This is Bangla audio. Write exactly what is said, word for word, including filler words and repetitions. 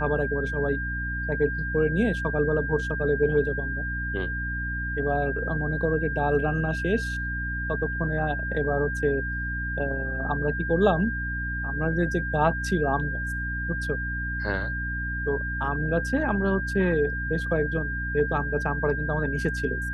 খাবার একেবারে সবাই প্যাকেট করে নিয়ে সকালবেলা ভোর সকালে বের হয়ে যাবো আমরা। এবার মনে করো যে ডাল রান্না শেষ, ততক্ষণে এবার হচ্ছে আমরা কি করলাম, আমরা যে যে গাছ ছিল আম গাছ, বুঝছো, হ্যাঁ, তো আম গাছে আমরা হচ্ছে বেশ কয়েকজন, যেহেতু আম গাছে আম পাড়া কিন্তু আমাদের নিষেধ ছিল,